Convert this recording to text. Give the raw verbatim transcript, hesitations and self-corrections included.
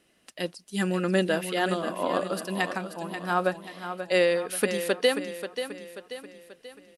at de her monumenter er fjernet, og også den her kampvogn i Narva. Øh, fordi for dem, fordi for dem, fordi for dem